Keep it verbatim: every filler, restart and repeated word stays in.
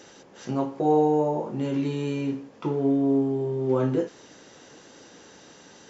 Singapore nearly two hundred